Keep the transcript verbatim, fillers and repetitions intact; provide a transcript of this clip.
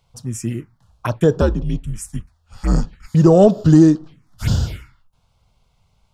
me say, Arteta they make mistake. You don't play.